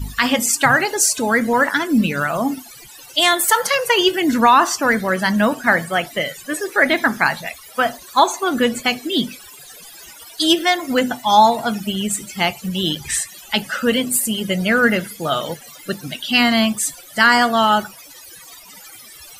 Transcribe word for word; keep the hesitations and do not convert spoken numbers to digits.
I had started a storyboard on Miro, and sometimes I even draw storyboards on note cards like this. This is for a different project, but also a good technique. Even with all of these techniques, I couldn't see the narrative flow with the mechanics, dialogue.